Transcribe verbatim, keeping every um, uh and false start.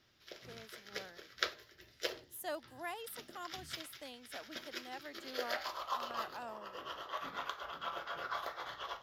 His word. So grace accomplishes things that we could never do on our own.